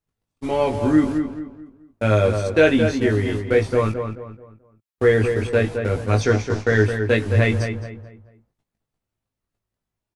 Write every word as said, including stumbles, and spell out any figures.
small group uh, study series based on prayers for Satan. Uh, my search for prayers for Satan hates.